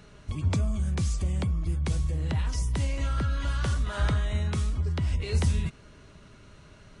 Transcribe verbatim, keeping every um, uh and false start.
We don't understand it, but the last thing on my mind is